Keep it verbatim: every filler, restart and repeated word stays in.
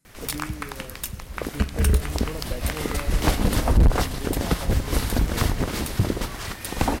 थोड़ा बेटर हो गया है।